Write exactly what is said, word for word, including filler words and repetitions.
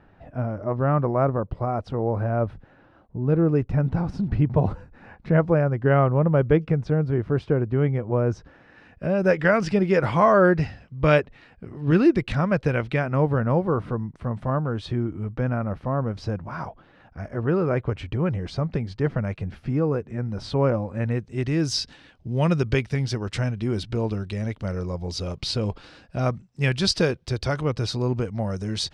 uh, around a lot of our plots where we'll have literally ten thousand people trampling on the ground. One of my big concerns when we first started doing it was uh, that ground's going to get hard, but really the comment that I've gotten over and over from, from farmers who have been on our farm have said, wow, I really like what you're doing here. Something's different. I can feel it in the soil. And it, it is one of the big things that we're trying to do is build organic matter levels up. So, uh, you know, just to, to talk about this a little bit more, there's